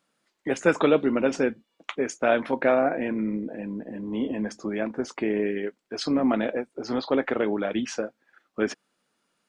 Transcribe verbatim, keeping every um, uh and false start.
Esta escuela primaria se está enfocada en, en- en ni- en estudiantes que es una manera, es una escuela que regulariza, o